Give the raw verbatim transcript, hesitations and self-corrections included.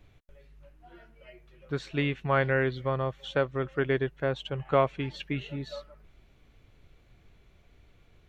This leaf miner is one of several related pests on coffee species.